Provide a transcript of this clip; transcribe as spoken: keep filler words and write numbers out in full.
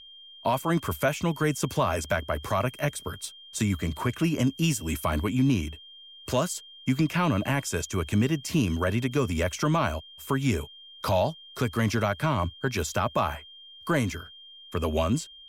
Offering professional-grade supplies backed by product experts so you can quickly and easily find what you need. Plus, you can count on access to a committed team ready to go the extra mile for you. Call, click Grainger dot com, or just stop by. Grainger, for the ones